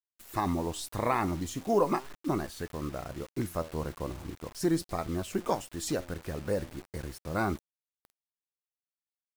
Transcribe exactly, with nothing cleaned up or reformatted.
famolo strano di sicuro, ma non è secondario il fattore economico. Si risparmia sui costi sia perché alberghi e ristoranti